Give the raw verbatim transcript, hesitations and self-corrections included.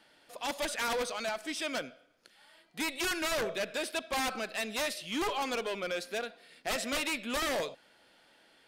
office hours on our fishermen. Did you know that this department, and yes, you, Honourable Minister, has made it law